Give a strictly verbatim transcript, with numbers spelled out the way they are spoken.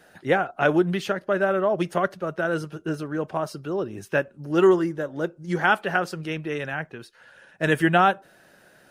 Yeah, I wouldn't be shocked by that at all. We talked about that as a, as a real possibility. Is that literally that let, you have to have some game day inactives. And if you're not